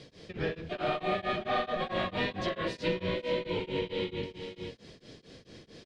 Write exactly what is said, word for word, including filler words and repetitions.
Without